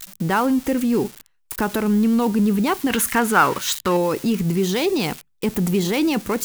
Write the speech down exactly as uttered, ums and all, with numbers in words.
дал интервью, в котором немного невнятно рассказал, что их движение – это движение против